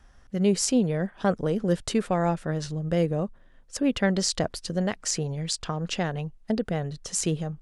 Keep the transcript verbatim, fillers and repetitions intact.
The new senior, Huntley, lived too far off for his lumbago, so he turned his steps to the next senior's, Tom Channing, and demanded to see him.